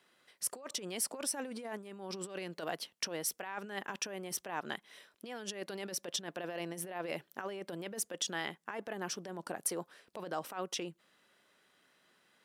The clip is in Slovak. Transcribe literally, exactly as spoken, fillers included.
Skôr či neskôr sa ľudia nemôžu zorientovať, čo je správne a čo je nesprávne. Nielenže je to nebezpečné pre verejné zdravie, ale je to nebezpečné aj pre našu demokraciu, povedal Fauci.